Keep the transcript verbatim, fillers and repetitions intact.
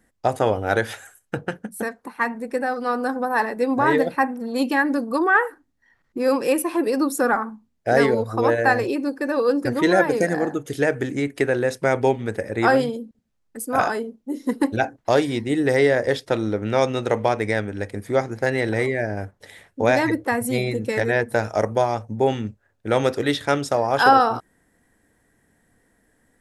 اه طبعا عارف. سبت حد كده ونقعد نخبط على ايدين بعض ايوه لحد اللي يجي عنده الجمعة، يقوم ايه ساحب ايده بسرعة. لو ايوه. خبطت على وكان ايده كده وقلت في جمعة لعبة تانية برضو يبقى بتتلعب بالايد كده، اللي هي اسمها بوم تقريبا. اي. اسمها آه. اي. لا اي دي اللي هي قشطة، اللي بنقعد نضرب بعض جامد، لكن في واحدة تانية اللي هي دي لعبة واحد تعذيب دي اتنين كانت. تلاتة أربعة بوم، اللي هو ما تقوليش خمسة وعشرة. اه